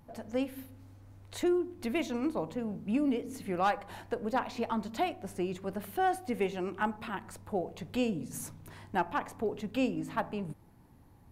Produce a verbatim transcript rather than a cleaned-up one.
The two divisions, or two units if you like, that would actually undertake the siege were the first Division and Pax Portuguese. Now Pax Portuguese had been